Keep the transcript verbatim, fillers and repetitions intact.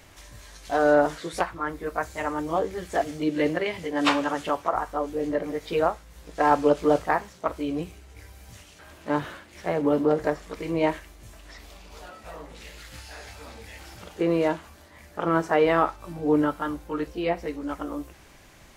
uh, susah menghancurkan secara manual, itu bisa di blender ya dengan menggunakan chopper atau blender yang kecil. Kita bulat-bulatkan seperti ini. Nah, saya bulat-bulatkan seperti ini ya. Seperti ini ya. Karena saya menggunakan kulit ya, saya gunakan untuk